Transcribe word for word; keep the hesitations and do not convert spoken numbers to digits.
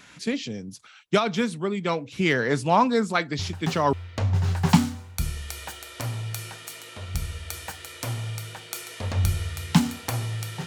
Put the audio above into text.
politicians. Y'all just really don't care. As long as like the shit that y'all